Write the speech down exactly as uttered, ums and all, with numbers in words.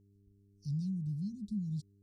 and they were devoted to what is